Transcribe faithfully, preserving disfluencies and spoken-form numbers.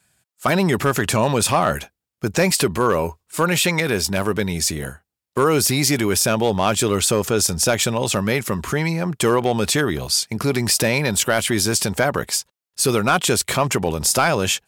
Finding your perfect home was hard, but thanks to Burrow, furnishing it has never been easier. Burrow's easy-to-assemble modular sofas and sectionals are made from premium, durable materials, including stain and scratch-resistant fabrics. So they're not just comfortable and stylish,